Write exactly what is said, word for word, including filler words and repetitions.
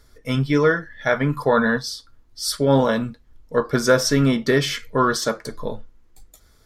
angular, having corners, swollen, or possessing a dish or receptacle.